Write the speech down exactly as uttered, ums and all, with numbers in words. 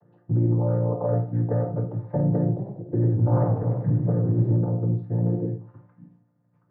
Meanwhile, argue that the defendant is not guilty by reason of insanity.